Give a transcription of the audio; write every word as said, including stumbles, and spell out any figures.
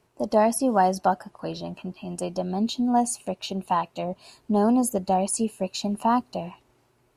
The Darcy-Weisbach equation contains a dimensionless friction factor known as the Darcy friction factor.